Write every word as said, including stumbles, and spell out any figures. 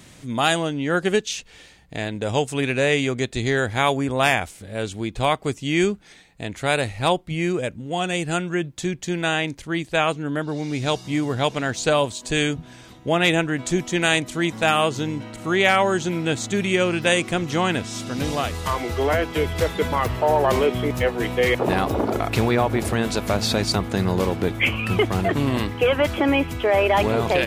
Milan Jurkovic, and uh, hopefully today you'll get to hear how we laugh as we talk with you and try to help you at one eight hundred two two nine three thousand. Remember, when we help you, we're helping ourselves too. one eight hundred two two nine three thousand. Three hours in the studio today. Come join us for New Life. I'm glad you accepted my call. I listen every day. Now, uh, can we all be friends if I say something a little bit confronting? mm. Give it to me straight. I well, can take